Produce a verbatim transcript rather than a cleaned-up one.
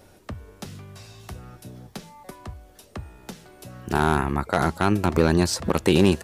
Nah, maka akan tampilannya seperti ini.